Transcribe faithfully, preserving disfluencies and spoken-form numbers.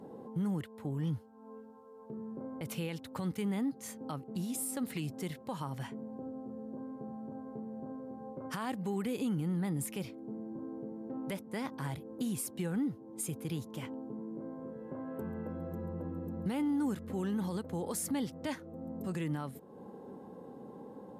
Nordpolen. Et helt kontinent av is som flyter på havet. Her bor det ingen mennesker. Dette er isbjørnen sitt rike. Men Nordpolen holder på å smelte på grunn av